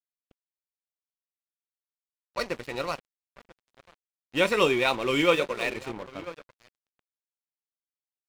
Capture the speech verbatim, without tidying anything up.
Cuénteme, señor Barrio. Ya se lo diveamos, lo vivo yo con la R, soy mortal.